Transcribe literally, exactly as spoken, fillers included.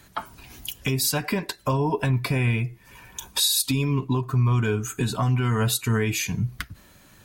A second O and K steam locomotive is under restoration.